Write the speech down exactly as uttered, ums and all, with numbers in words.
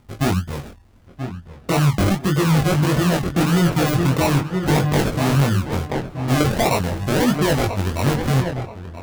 Tampoco de nosotros una experiencia brutal.